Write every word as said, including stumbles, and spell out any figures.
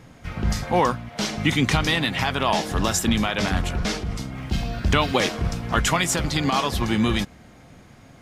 Or you can come in and have it all for less than you might imagine. Don't wait. Our twenty seventeen models will be moving